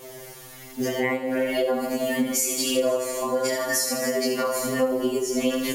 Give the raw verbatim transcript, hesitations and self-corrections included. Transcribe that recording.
The library of the University of Fort Howard's Faculty of Law is named